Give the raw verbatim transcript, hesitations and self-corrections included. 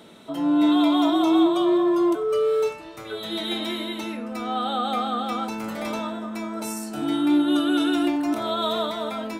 見渡すか